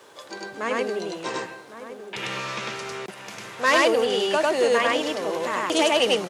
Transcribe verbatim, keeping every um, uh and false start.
ไม้หนูหนีไม้หนูหนีก็คือไม้ญี่ปุ่นค่ะที่ใช้กลิ่น